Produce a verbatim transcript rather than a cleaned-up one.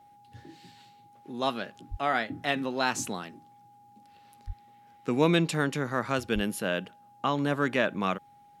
Love it. All right, and the last line. The woman turned to her husband and said, I'll never get moder-